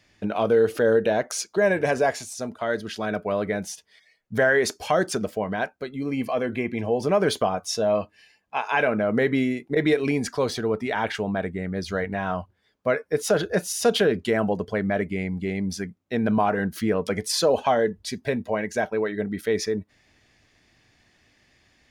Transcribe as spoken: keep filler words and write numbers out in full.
and other fairer decks. Granted, it has access to some cards which line up well against various parts of the format, but you leave other gaping holes in other spots. So I, I don't know. Maybe maybe it leans closer to what the actual metagame is right now. But it's such it's such a gamble to play metagame games in the modern field. Like, it's so hard to pinpoint exactly what you're going to be facing.